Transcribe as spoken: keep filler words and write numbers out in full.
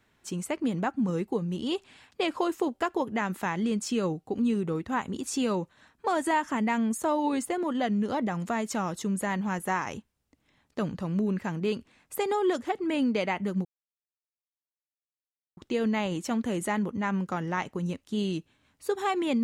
chính sách miền Bắc mới của Mỹ để khôi phục các cuộc đàm phán liên triều cũng như đối thoại Mỹ-Triều, mở ra khả năng Seoul sẽ một lần nữa đóng vai trò trung gian hòa giải. Tổng thống Moon khẳng định sẽ nỗ lực hết mình để đạt được mục tiêu này trong thời gian một năm còn lại của nhiệm kỳ, giúp hai miền